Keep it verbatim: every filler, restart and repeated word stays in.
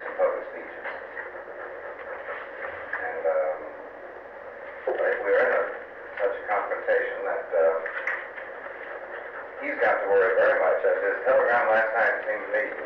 public speeches. And um, if we were in a, such a confrontation that uh, he's got to worry very much, as his telegram last night seemed to me